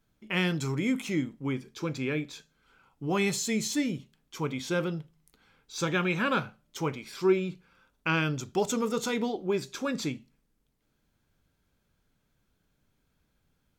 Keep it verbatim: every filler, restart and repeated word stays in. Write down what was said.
and Ryukyu with twenty-eight, Y S C C twenty-seven, Sagami Hana twenty-three, and bottom of the table with twenty.